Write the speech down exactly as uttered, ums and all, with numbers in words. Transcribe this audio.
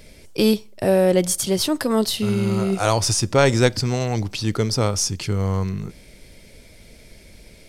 Et euh, la distillation, comment tu... Euh, alors ça s'est pas exactement goupillé comme ça, c'est que... Euh,